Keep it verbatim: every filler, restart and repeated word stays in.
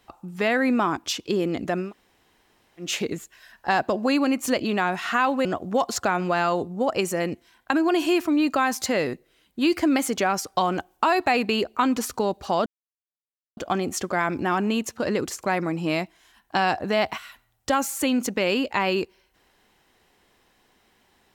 very much in the trenches. Uh, but we wanted to let you know how we, what's going well, what isn't. And we want to hear from you guys too. You can message us on ohbaby underscore pod on Instagram. Now, I need to put a little disclaimer in here. Uh, there does seem to be a